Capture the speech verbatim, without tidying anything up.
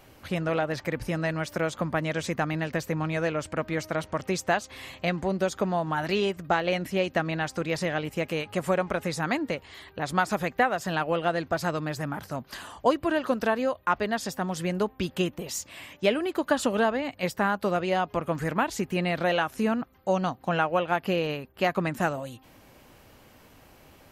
Recogiendo la descripción de nuestros compañeros y también el testimonio de los propios transportistas en puntos como Madrid, Valencia y también Asturias y Galicia, que, que fueron precisamente las más afectadas en la huelga del pasado mes de marzo. Hoy, por el contrario, apenas estamos viendo piquetes. Y el único caso grave está todavía por confirmar si tiene relación o no con la huelga que, que ha comenzado hoy.